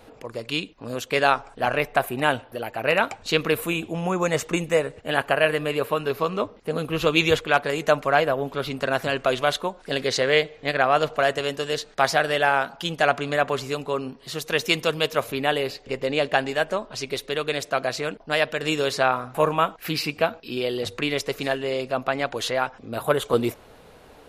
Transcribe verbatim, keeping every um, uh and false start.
porque aquí nos queda la recta final de la carrera. Siempre fui un muy buen sprinter en las carreras de medio fondo y fondo. Tengo incluso vídeos que lo acreditan por ahí de algún cross internacional del País Vasco, en el que se ve eh, grabados por A T V. Entonces, pasar de la quinta a la primera posición con esos trescientos metros finales que tenía el candidato. Así que espero que en esta ocasión no haya perdido esa forma física y el sprint este final de campaña pues sea mejores condiciones.